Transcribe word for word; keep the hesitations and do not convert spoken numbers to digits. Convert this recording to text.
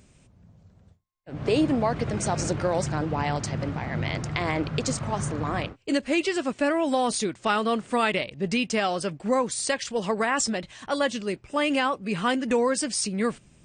They even market themselves as a Girls Gone Wild type environment, and it just crossed the line. In the pages of a federal lawsuit filed on Friday, the details of gross sexual harassment allegedly playing out behind the doors of senior